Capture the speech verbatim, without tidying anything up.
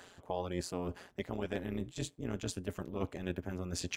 quality, so they come with it, and it just, you know, just a different look, and it depends on the situation.